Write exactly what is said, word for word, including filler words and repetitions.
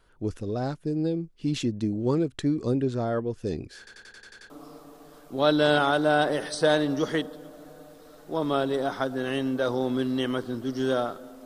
with a laugh in them, he should do one of two undesirable things. ولا على إحسان جحد وما لأحد عنده من نعمة تجزى